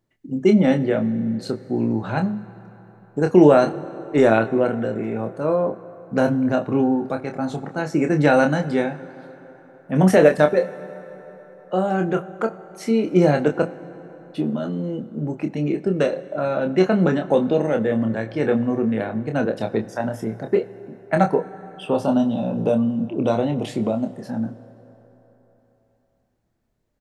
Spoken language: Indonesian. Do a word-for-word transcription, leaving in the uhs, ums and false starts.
Intinya jam sepuluhan kita keluar. Iya, keluar dari hotel dan nggak perlu pakai transportasi, kita jalan aja. Emang sih agak capek. Eh deket sih, iya deket. Cuman Bukit Tinggi itu da- eh, dia kan banyak kontur, ada yang mendaki, ada yang menurun ya. Mungkin agak capek di sana sih, tapi enak kok suasananya dan udaranya bersih banget di sana.